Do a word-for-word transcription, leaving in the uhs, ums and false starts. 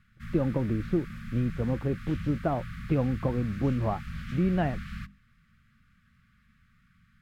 中国历史，你怎么可以不知道中国的文化？你那